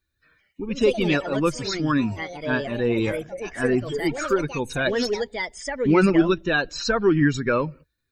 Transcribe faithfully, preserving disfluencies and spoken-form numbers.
We'll be taking a, a look this morning at a, at a, at a, at a, a critical text, one that we looked at several years, one that we looked at several years ago.